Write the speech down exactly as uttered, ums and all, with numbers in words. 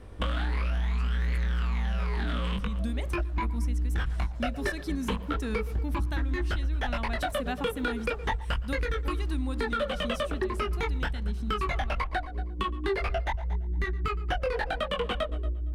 deux mètres, donc on sait ce que c'est. Mais pour ceux qui nous écoutent euh, confortablement chez eux ou dans leur voiture, c'est pas forcément évident. Donc au lieu de moi donner ma définition, je vais te laisser toi donner ta définition.